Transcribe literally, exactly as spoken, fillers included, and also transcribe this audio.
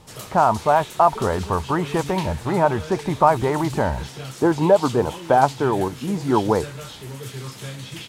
com slash upgrade for free shipping and three hundred sixty-five day returns. There's never been a faster or easier way